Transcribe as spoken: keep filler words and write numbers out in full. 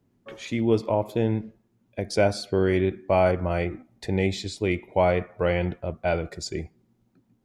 She was often exasperated by my tenaciously quiet brand of advocacy.